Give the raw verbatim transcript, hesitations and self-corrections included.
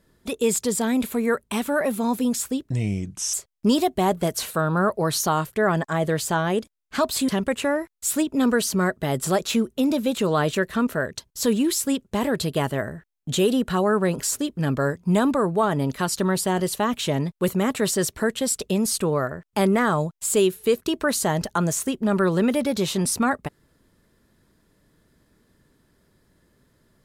is designed for your ever-evolving sleep needs. Need a bed that's firmer or softer on either side? Helps you temperature? Sleep Number Smart Beds let you individualize your comfort so you sleep better together. J D Power ranks Sleep Number number one in customer satisfaction with mattresses purchased in-store. And now, save fifty percent on the Sleep Number Limited Edition Smart Bed.